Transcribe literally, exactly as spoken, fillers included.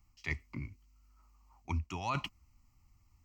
steckten. Und dort